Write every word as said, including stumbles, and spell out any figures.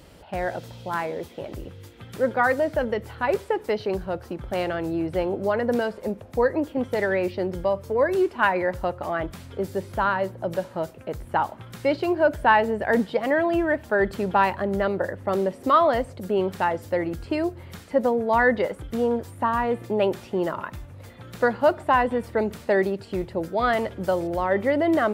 pair of pliers handy. Regardless of the types of fishing hooks you plan on using, one of the most important considerations before you tie your hook on is the size of the hook itself. Fishing hook sizes are generally referred to by a number, from the smallest being size thirty-two to the largest being size nineteen aught. For hook sizes from thirty-two to one, the larger the number,